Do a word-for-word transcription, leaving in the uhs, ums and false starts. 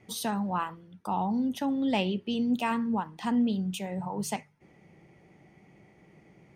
上環港中里邊間雲吞麵最好食